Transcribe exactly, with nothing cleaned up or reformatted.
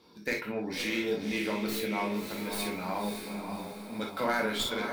de tecnologia de nível nacional e internacional, uma clara estra